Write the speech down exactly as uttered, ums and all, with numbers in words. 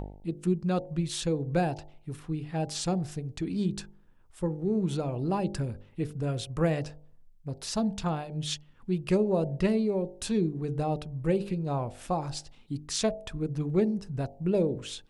It would not be so bad if we had something to eat, for woes are lighter if there's bread. But sometimes we go a day or two without breaking our fast, except with the wind that blows.